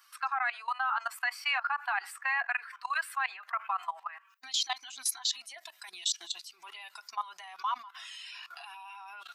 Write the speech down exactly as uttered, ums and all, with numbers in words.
района Анастасия Хатальская рыхтуе свои прапановы. Начинать нужно с наших деток, конечно же, тем более как молодая мама.